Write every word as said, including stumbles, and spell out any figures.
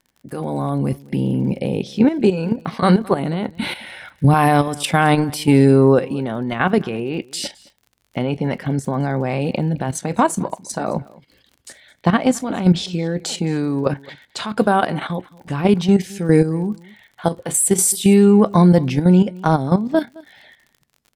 go along with being a human being on the planet while trying to, you know, navigate anything that comes along our way in the best way possible. So that is what I'm here to talk about and help guide you through, help assist you on the journey of